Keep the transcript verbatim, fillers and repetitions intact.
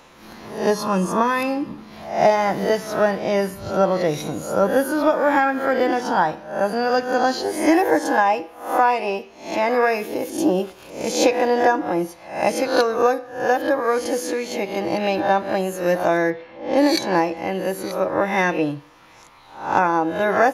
This one's mine. And this one is Little Jason's. So this is what we're having for dinner tonight. Doesn't it look delicious? Dinner for tonight, Friday, January fifteenth, is chicken and dumplings. I took the leftover rotisserie chicken and made dumplings with our dinner tonight, and this is what we're having. Um, the rest